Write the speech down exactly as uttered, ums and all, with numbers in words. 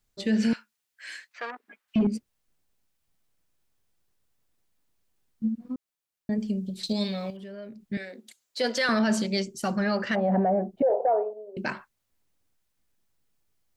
觉得他还挺不错呢。我觉得，嗯，就这样的话，其实给小朋友看也还蛮有具有教育意义吧。